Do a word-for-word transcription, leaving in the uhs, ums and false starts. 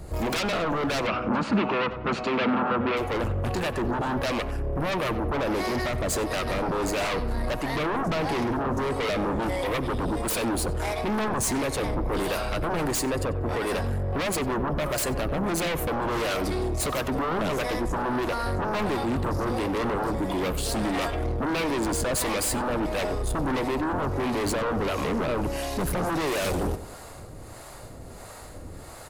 Muganda agondaba musiriko postinga mu byenkola atira teguntama kubanga gukola nekumpa akasente akambozaawo kati gwe banki emirimu gyekola mubi oba gwe tegukusanyusa ninange sirina kyakukolera ate nange sirina kyakukolera kubanze gwe gumpa akasente akambozaawo famire yange so kati gwe olanga tegukulumira ninange guyita okugenda eno obugudi wakusirima ninange nze saasoma sirina bitabo so guno gwe lirina okumbozaawo obulamu bwange ne famire yange.